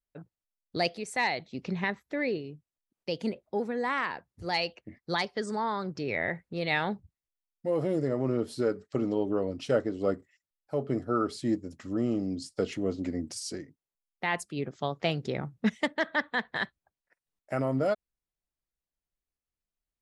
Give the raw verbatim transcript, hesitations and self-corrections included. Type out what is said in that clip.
like you said, you can have three. They can overlap. Like, life is long, dear, you know? Well, if anything, I would have said putting the little girl in check is like helping her see the dreams that she wasn't getting to see. That's beautiful. Thank you. And on that